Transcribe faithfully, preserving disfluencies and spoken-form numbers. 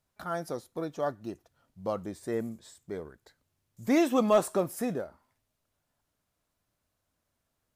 kinds of spiritual gift, but the same Spirit. This we must consider